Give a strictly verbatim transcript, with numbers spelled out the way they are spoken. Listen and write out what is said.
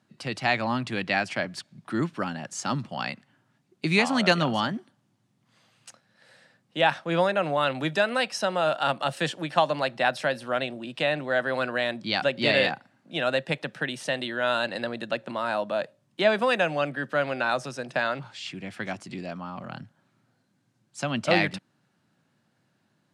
to tag along to a Dad's Tribes group run at some point. Have you guys oh, only done the awesome. one? Yeah, we've only done one. We've done like some uh, um, official. We call them like Dad's Tribes running weekend, where everyone ran. Yeah, like yeah, did yeah. A, you know, they picked a pretty sendy run, and then we did like the mile. But yeah, we've only done one group run when Niles was in town. Oh shoot, I forgot to do that mile run. Someone tagged. Oh,